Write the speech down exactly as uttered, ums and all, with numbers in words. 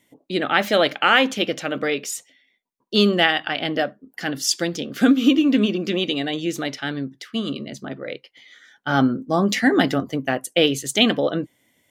you know, I feel like I take a ton of breaks in that I end up kind of sprinting from meeting to meeting to meeting, and I use my time in between as my break. Um, long term, I don't think that's A, sustainable. And